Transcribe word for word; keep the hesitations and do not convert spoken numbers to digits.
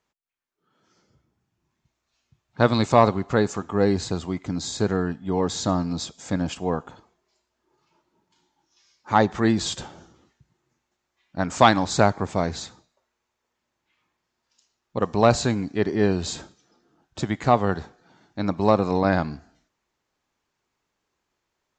Heavenly Father, we pray for grace as we consider your Son's finished work. High priest and final sacrifice. What a blessing it is to be covered in the blood of the Lamb.